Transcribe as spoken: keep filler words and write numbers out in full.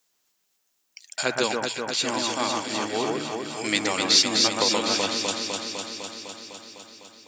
Adam tient enfin un rôle, mais dans le cinéma pornographique.